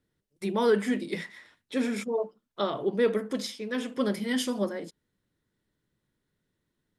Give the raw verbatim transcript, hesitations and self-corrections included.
礼貌的距离，就是说，呃，我们也不是不亲，但是不能天天生活在一起。